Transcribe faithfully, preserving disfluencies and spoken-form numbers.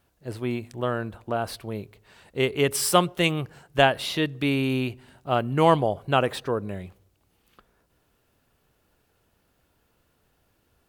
as we learned last week. It's something that should be uh, normal, not extraordinary.